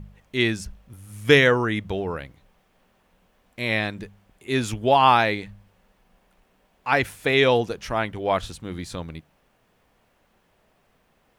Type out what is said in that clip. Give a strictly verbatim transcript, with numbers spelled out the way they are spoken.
is very boring and is why I failed at trying to watch this movie so many